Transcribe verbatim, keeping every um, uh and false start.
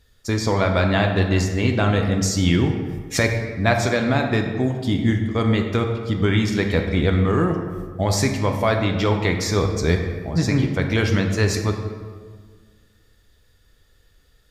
tu sais, sur la bannière de Disney dans le M C U. Fait que, naturellement, Deadpool qui est ultra méta puis qui brise le quatrième mur, on sait qu'il va faire des jokes avec ça, tu sais. On mm-hmm. sait qu'il... Fait que là, je me disais, écoute,